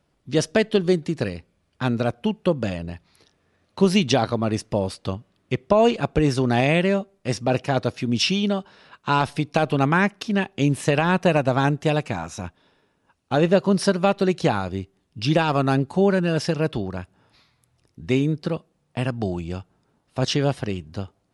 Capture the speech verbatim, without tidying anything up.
Vi aspetto il ventitré, andrà tutto bene. Così Giacomo ha risposto e poi ha preso un aereo, è sbarcato a Fiumicino, ha affittato una macchina e in serata era davanti alla casa. Aveva conservato le chiavi, giravano ancora nella serratura. Dentro era buio, faceva freddo.